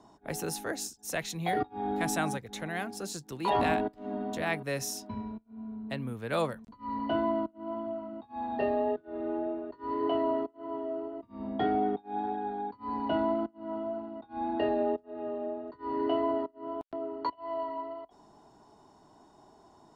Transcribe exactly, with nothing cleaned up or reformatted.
All right, so this first section here kind of sounds like a turnaround. So let's just delete that, drag this, and move it over.